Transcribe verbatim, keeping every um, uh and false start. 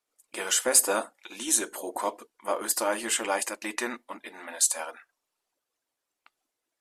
Ihre Schwester Lise Prokop war österreichische Leichtathletin und Innenministerin.